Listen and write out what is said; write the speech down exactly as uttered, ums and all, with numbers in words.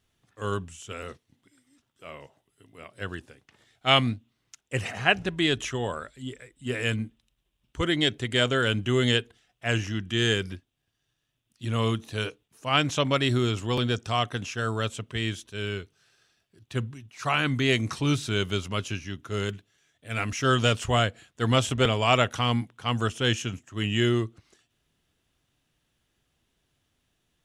herbs, uh, oh, well, everything. Um, it had to be a chore. Yeah, and putting it together and doing it as you did, you know, to find somebody who is willing to talk and share recipes, to to try and be inclusive as much as you could. And I'm sure that's why there must have been a lot of com- conversations between you